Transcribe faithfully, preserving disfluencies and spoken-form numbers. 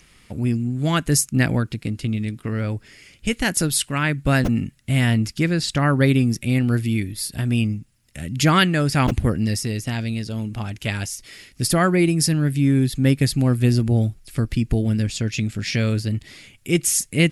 We want this network to continue to grow. Hit that subscribe button and give us star ratings and reviews. I mean, John knows how important this is, having his own podcast. The star ratings and reviews make us more visible for people when they're searching for shows, and it's it's